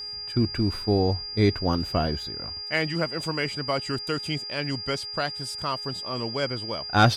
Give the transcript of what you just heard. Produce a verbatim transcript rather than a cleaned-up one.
two two four, eight one five zero. And you have information about your thirteenth Annual Best Practice Conference on the web as well. Ask